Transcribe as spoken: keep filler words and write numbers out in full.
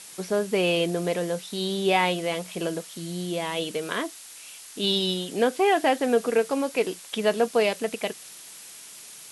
cursos de numerología y de angelología y demás. Y no sé, o sea, se me ocurrió como que quizás lo podía platicar